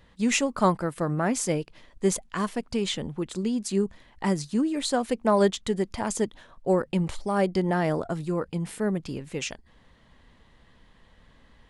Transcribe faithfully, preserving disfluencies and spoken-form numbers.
You shall conquer for my sake this affectation which leads you, as you yourself acknowledge, to the tacit or implied denial of your infirmity of vision.